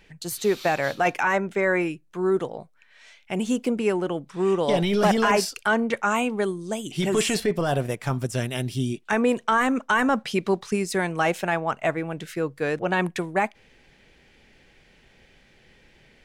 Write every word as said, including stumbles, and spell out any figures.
Just do it better. Like, I'm very brutal. And he can be a little brutal. Yeah, and he, but he likes, I under I relate. He pushes people out of their comfort zone, and he. I mean, I'm I'm a people pleaser in life, and I want everyone to feel good. When I'm direct.